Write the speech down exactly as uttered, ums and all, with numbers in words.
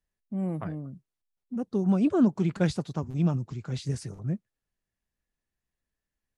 うんうんはい、だと、まあ、今の繰り返しだと多分今の繰り返しですよね。